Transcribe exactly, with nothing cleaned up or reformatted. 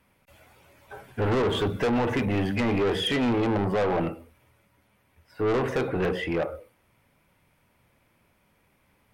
Drus d tamurt i d-yezgan gar sin n yimenẓawen, Turuft akked Asya.